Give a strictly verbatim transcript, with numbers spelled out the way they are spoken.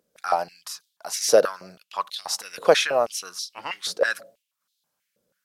and as I said on podcast, uh, the question and answers, mm-hmm. uh,